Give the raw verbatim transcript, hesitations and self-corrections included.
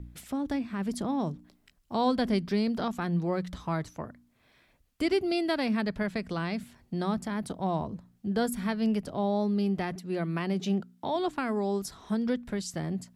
felt I have it all. All that I dreamed of and worked hard for. Did it mean that I had a perfect life? Not at all. Does having it all mean that we are managing all of our roles one hundred percent?